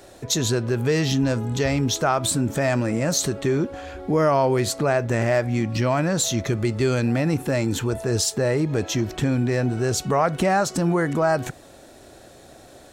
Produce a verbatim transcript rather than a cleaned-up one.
which is a division of James Dobson Family Institute. We're always glad to have you join us. You could be doing many things with this day, but you've tuned into this broadcast, and we're glad for